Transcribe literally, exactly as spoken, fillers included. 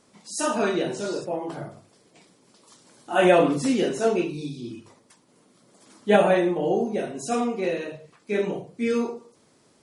失去人生嘅方向，啊又唔知人生嘅意義，又係冇人生嘅嘅目標，